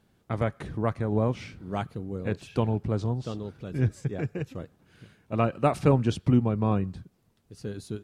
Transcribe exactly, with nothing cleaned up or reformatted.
Avec Raquel Welch. Raquel Welch. It's Donald Pleasance. Donald Pleasance, yeah, that's right. And I, that film just blew my mind. It's a, it's a